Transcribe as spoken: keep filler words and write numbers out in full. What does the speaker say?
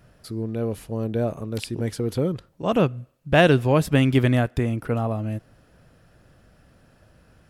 So we'll never find out unless he makes a return. A lot of bad advice being given out there in Cronulla, man.